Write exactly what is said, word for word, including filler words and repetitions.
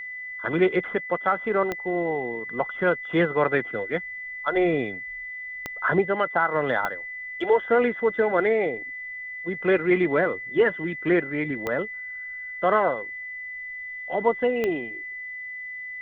हामीले एक सय पचासी रनको लक्ष्य चेज गर्दै थियौँ के अनि हामी जम्मा चार रनले हार्यौँ इमोसनली सोच्यौँ भने we played really well yes we played really well तर अब चाहिँ